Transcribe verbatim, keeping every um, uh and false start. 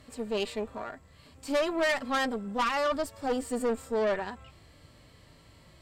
Conservation Corps. Today we're at one of the wildest places in Florida.